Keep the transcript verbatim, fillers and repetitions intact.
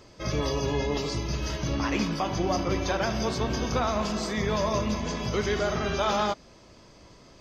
Marimba, cuatro y charango son tu canción, tu libertad.